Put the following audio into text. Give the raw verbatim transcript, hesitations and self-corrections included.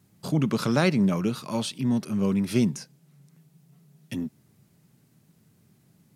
goede begeleiding nodig als iemand een woning vindt. En